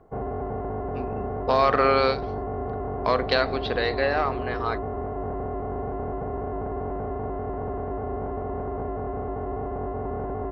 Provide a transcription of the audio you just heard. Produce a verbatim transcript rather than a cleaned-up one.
और और क्या कुछ रह गया हमने? हाँ,